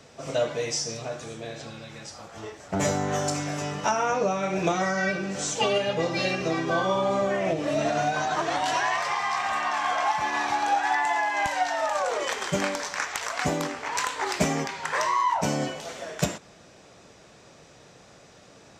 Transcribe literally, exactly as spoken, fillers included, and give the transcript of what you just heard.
Without bass, so you'll have to imagine it, I guess. I like mine scrambled in the morning.